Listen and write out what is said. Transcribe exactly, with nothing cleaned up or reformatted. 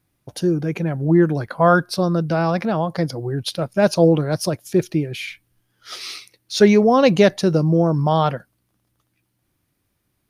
too. They can have weird like hearts on the dial. They can have all kinds of weird stuff. That's older. That's like fifty-ish. So you want to get to the more modern.